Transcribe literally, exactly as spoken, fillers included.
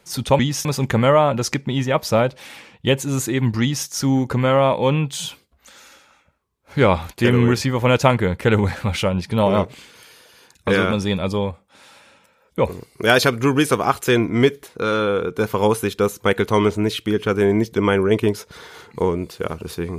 zu Thomas und Kamara, das gibt mir easy Upside. Jetzt ist es eben Brees zu Kamara und ja, dem Callaway. Receiver von der Tanke, Callaway wahrscheinlich, genau. Ja. Ja. Also ja. wird man sehen, also ja. Ja, ich habe Drew Brees auf achtzehn mit äh, der Voraussicht, dass Michael Thomas nicht spielt. Ich hatte ihn nicht in meinen Rankings und ja, deswegen